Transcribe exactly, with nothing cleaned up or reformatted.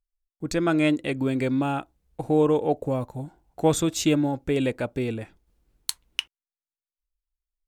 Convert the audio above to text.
Kute mang'eny e gwenge ma oro okwako koso chiemo pile ka pile.